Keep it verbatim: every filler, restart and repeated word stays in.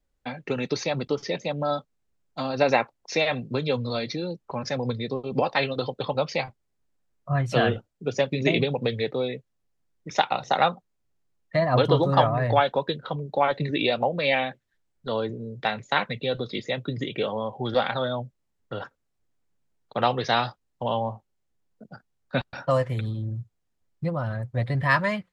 À, thường thì tôi xem thì tôi sẽ xem ờ, ờ, ra rạp xem với nhiều người, chứ còn xem một mình thì tôi bó tay luôn, tôi không tôi không dám xem. Ôi trời. Ừ, tôi xem phim dị Thế với một mình thì tôi sợ sợ lắm. thế là ông Với thua tôi cũng tôi không rồi. coi có kinh không coi kinh dị à, máu me rồi tàn sát này kia, tôi chỉ xem kinh dị kiểu hù dọa thôi không. Ừ. Còn ông thì sao? Ông, ông... Tôi thì nếu mà về trinh thám ấy